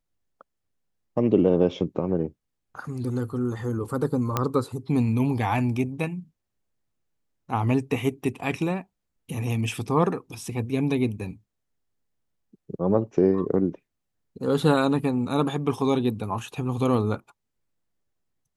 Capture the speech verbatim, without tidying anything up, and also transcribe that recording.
الحمد لله يا باشا، انت عامل ايه؟ الحمد لله كله حلو. فاتك النهارده صحيت من النوم جعان جدا. عملت حتة أكلة. يعني هي مش فطار بس كانت جامدة جدا. عملت ايه؟ قول لي. يا باشا أنا كان أنا بحب الخضار جدا، معرفش تحب الخضار ولا لأ.